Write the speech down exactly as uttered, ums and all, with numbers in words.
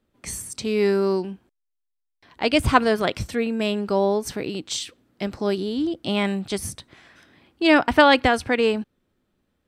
to, I guess, have those like three main goals for each employee. And just, you know, I felt like that was pretty